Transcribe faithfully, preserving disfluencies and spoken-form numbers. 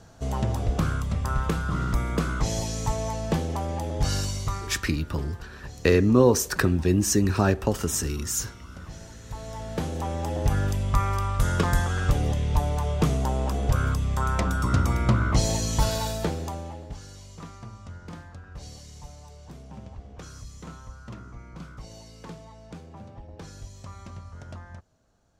People, a most convincing hypothesis.